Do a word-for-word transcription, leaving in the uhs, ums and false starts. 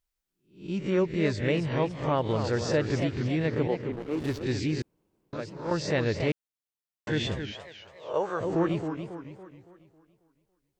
Ethiopia's main health problems are said to be communicable contagious diseases like poor sanitation. Over forty